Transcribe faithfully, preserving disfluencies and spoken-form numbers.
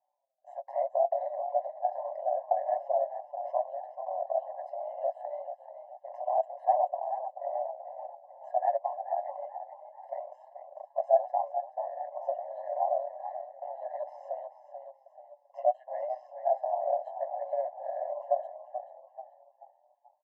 så taber alle jo, der ligger sådan glad for i hvert fald Formel et fungerer på Liberty Media, fordi interessen falder bare. Sådan er det bare med alle de fans. Og så alle sammen, og så lige er der en lille test race, altså spændende løb.